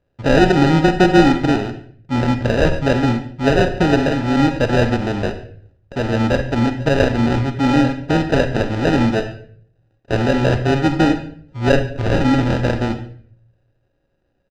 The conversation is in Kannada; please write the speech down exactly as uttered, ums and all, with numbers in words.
ಎರಡು ಮಂಜೂಟಗಳು ಇದ್ದರೂ ನಮ್ಮ ಪ್ರಯಾಸದಲ್ಲಿ ವ್ಯವಸ್ಥೆಗಳ ಏನೂ ಸರಿಯಾಗಿರಲಿಲ್ಲ. ಅದರಿಂದ ಸಮಸ್ಯೆಯಾದ ಮಾಹಿತಿಯನ್ನು ಸ್ವೀಕರಿಸಲಾಗಿಲ್ಲ ಎಂದೆ. ಅಲ್ಲೆಲ್ಲ ಹೇಳಿದ್ದು ವ್ಯರ್ಥ ಎನ್ನುವುದಾಗಿ